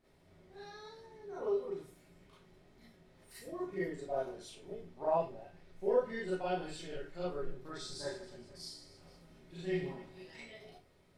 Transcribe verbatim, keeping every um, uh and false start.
Uh, no, four periods of Bible history. Let me broaden that. Four periods of Bible history that are covered in First and Second Timothy. Just name one.